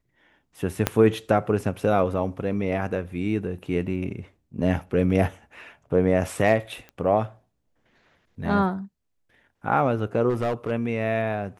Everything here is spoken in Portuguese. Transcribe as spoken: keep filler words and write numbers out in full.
Se você for editar, por exemplo, sei lá, usar um Premiere da vida, que ele, né, Premiere, Premiere sete Pro, né? Ah, Ah, mas eu quero usar o Premiere